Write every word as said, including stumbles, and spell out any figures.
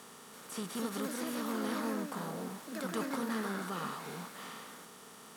Cítím v ruce jeho lehonkou, dokonalou váhu.